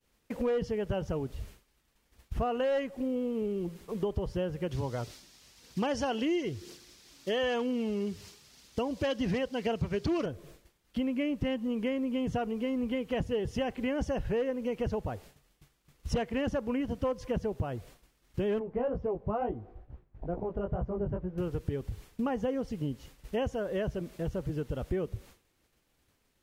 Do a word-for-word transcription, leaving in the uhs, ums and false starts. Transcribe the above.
com o ex-secretário de Saúde. Falei com o doutor César, que é advogado. Mas ali é um, tá um pé de vento naquela prefeitura que ninguém entende ninguém, ninguém sabe ninguém, ninguém quer ser. Se a criança é feia, ninguém quer ser o pai. Se a criança é bonita, todos querem ser o pai. Então eu não quero ser o pai da contratação dessa fisioterapeuta. Mas aí é o seguinte, essa, essa, essa fisioterapeuta,